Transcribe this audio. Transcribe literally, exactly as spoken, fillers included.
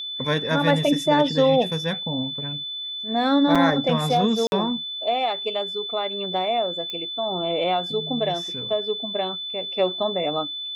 vai Não, haver mas tem que ser necessidade da gente azul. fazer a compra. Não, não, Ah, não, tem então que ser azul azul. só? É aquele azul clarinho da Elsa, aquele tom, é, é azul com branco, tudo Isso. azul com branco, que é, que é o tom dela.